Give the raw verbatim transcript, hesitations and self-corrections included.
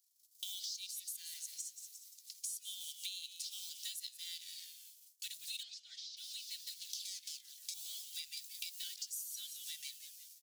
all shapes and sizes. Small, big, tall, doesn't matter. But if we don't start showing them that we care about all women and not just some women,